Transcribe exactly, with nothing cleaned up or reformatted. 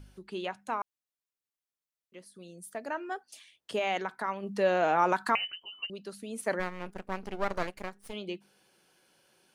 che Yatta su Instagram, che è l'account, uh, l'account seguito su Instagram per quanto riguarda le creazioni dei